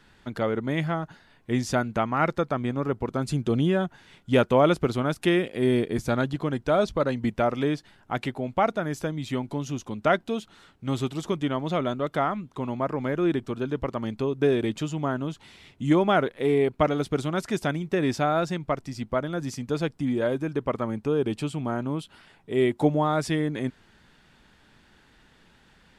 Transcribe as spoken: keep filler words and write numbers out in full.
Blanca Bermeja, en Santa Marta también nos reportan sintonía, y a todas las personas que eh, están allí conectadas, para invitarles a que compartan esta emisión con sus contactos. Nosotros continuamos hablando acá con Omar Romero, director del Departamento de Derechos Humanos. Y Omar, eh, para las personas que están interesadas en participar en las distintas actividades del Departamento de Derechos Humanos, eh, ¿cómo hacen? En